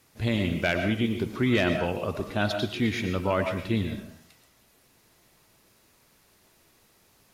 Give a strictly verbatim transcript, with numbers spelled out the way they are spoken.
campaign by reading the preamble of the Constitution of Argentina.